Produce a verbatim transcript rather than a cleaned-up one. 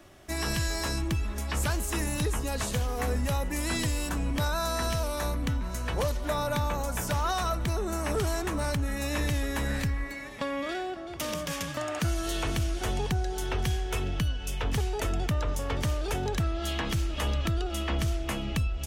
Sensiz yaşayabilmem, otlara saldın beni.